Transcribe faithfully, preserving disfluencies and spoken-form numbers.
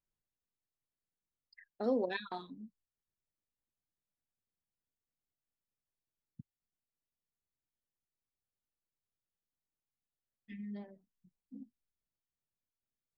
Oh, wow. Mhm.